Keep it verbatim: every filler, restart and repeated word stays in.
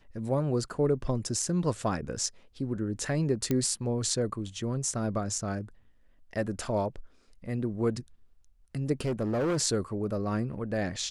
If one was called upon to simplify this, he would retain the two small circles joined side by side at the top and would indicate the lower circle with a line or dash.